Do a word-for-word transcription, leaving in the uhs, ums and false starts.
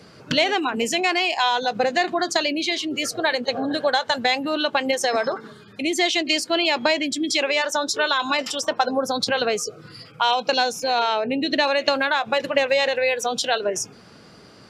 లేదమ్మా, నిజంగానే వాళ్ళ బ్రదర్ కూడా చాలా ఇనిషియేషన్ తీసుకున్నాడు. ఇంతకు ముందు కూడా తను బెంగళూరులో పనిచేసేవాడు. ఇనిషియేషన్ తీసుకుని ఈ అబ్బాయి ఇంచుమించు ఇరవై ఆరు సంవత్సరాలు, ఆ అమ్మాయి చూస్తే పదమూడు సంవత్సరాల వయసు. అవతల నిందితుడు ఎవరైతే ఉన్నాడో ఆ అబ్బాయిది కూడా ఇరవై ఆరు ఇరవై ఏడు సంవత్సరాల వయసు.